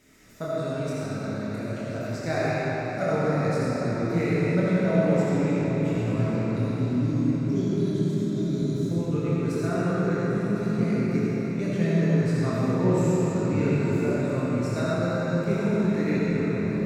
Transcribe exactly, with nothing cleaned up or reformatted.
Fabbisognistica della capacità fiscale, la Roma è stata il potere fondamentò uno strumento vicino ai in fondo di quest'anno per tutti gli enti, riaccendere il semaforo rosso, avvio di infrazioni standard che completerebbero